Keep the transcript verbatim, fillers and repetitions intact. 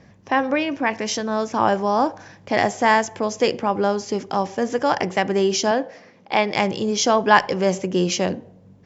Primary practitioners however can assess prostate problems with a physical examination and an initial blood investigation